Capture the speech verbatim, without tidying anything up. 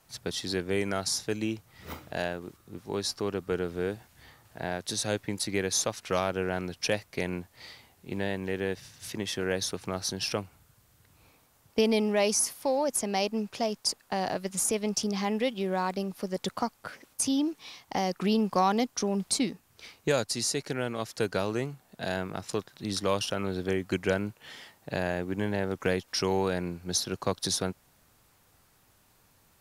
but she's a very nice filly. Uh, we've always thought a bit of her. Uh, just hoping to get a soft ride around the track and, you know, and let her finish her race off nice and strong. Then in race four, it's a maiden plate uh, over the seventeen hundred. You're riding for the De Kock team. Uh, Green Garnet, drawn two. Yeah, it's his second run after Gelding. Um, I thought his last run was a very good run. Uh, we didn't have a great draw, and Mister De Kock just went